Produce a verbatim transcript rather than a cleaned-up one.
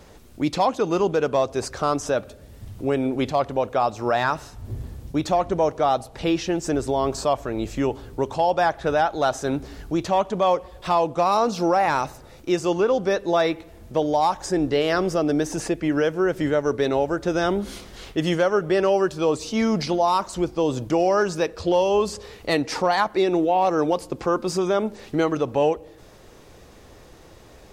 We talked a little bit about this concept when we talked about God's wrath. We talked about God's patience and His long-suffering. If you'll recall back to that lesson, we talked about how God's wrath is a little bit like the locks and dams on the Mississippi River, if you've ever been over to them. If you've ever been over to those huge locks with those doors that close and trap in water, and what's the purpose of them? You remember the boat